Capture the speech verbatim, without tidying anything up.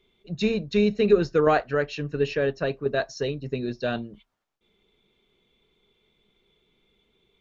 do you, do you think it was the right direction for the show to take with that scene? Do you think it was done?